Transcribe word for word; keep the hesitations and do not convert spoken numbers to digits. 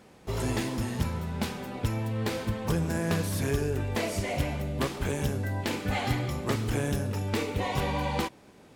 Repent, repent, repent.